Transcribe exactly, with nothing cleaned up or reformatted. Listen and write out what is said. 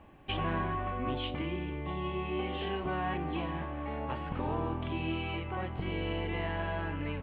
Мечты и желания, осколки потеряны.